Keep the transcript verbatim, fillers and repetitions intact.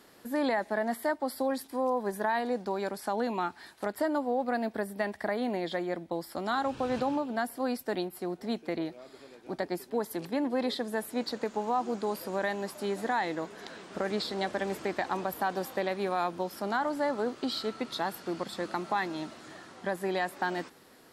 Бразилія перенесе посольство в Ізраїлі до Єрусалима. Про це новообраний президент країни Жаїр Болсонару повідомив на своїй сторінці у Твіттері. У такий спосіб він вирішив засвідчити повагу до суверенності Ізраїлю. Про рішення перемістити амбасаду з Тель-Авіва Болсонару заявив іще під час виборчої кампанії. Бразилія стане